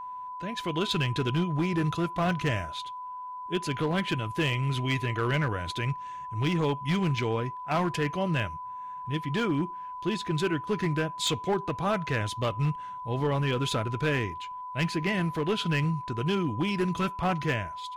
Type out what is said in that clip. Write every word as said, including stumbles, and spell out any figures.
Thanks for listening to the new Weed and Cliff podcast. It's a collection of things we think are interesting, and we hope you enjoy our take on them. And if you do, please consider clicking that support the podcast button over on the other side of the page. Thanks again for listening to the new Weed and Cliff podcast.